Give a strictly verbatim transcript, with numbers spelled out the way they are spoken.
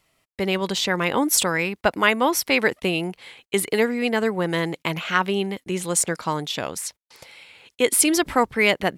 been able to share my own story, but my most favorite thing is interviewing other women and having these listener call-in shows. It seems appropriate that